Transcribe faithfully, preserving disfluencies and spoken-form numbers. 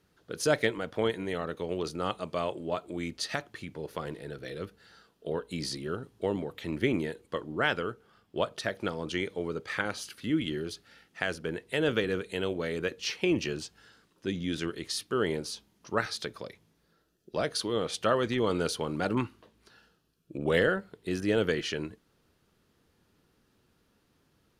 But second, my point in the article was not about what we tech people find innovative or easier or more convenient, but rather what technology over the past few years has been innovative in a way that changes the user experience drastically. Lex, we're going to start with you on this one, madam. Where is the innovation?